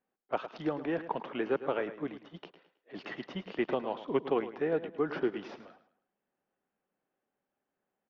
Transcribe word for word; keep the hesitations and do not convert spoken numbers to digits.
Partie en guerre contre les appareils politiques, elle critique les tendances autoritaires du bolchevisme.